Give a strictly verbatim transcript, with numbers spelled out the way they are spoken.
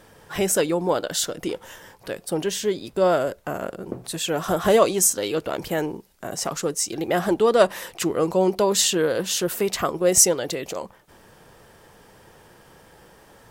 黑色幽默的设定。对，总之是一个呃，就是很很有意思的一个短篇呃小说集，里面很多的主人公都是是非常规性的这种。